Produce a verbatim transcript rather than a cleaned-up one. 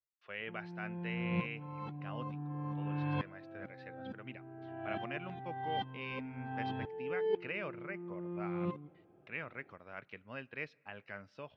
Fue bastante caótico todo el sistema este de reservas. Pero mira, para ponerlo un poco en perspectiva, creo recordar, creo recordar que el Model tres alcanzó